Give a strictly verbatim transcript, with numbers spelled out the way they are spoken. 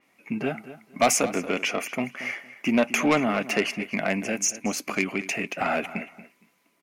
Wasserbewirtschaftung, die naturnahe Techniken einsetzt, muss Priorität erhalten.